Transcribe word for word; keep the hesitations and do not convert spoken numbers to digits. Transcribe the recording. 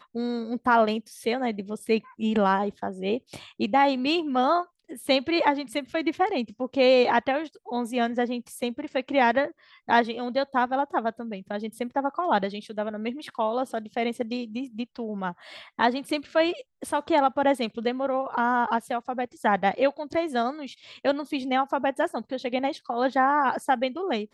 um, um talento seu, né? De você ir lá e fazer. E daí, minha irmã, sempre, a gente sempre foi diferente, porque até os onze anos a gente sempre foi criada, a gente, onde eu estava, ela estava também, então a gente sempre estava colada, a gente estudava na mesma escola, só diferença de, de, de turma. A gente sempre foi, só que ela, por exemplo, demorou a, a ser alfabetizada. Eu, com três anos, eu não fiz nem alfabetização, porque eu cheguei na escola já sabendo ler.